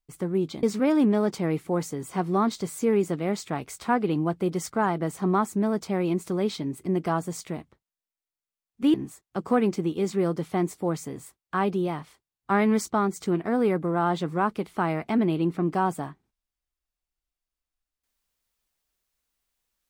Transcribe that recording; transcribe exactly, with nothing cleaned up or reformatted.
the region. Israeli military forces have launched a series of airstrikes targeting what they describe as Hamas military installations in the Gaza Strip. These, according to the Israel Defense Forces, I D F, are in response to an earlier barrage of rocket fire emanating from Gaza.